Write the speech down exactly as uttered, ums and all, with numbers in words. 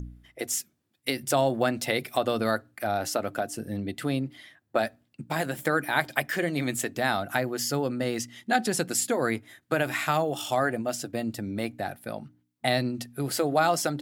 It's it's all one take, although there are uh, subtle cuts in between. But by the third act, I couldn't even sit down. I was so amazed, not just at the story, but of how hard it must have been to make that film. And so while sometimes